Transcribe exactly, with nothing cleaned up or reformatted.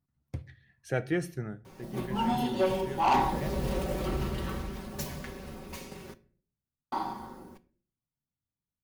Соответственно, такие качели...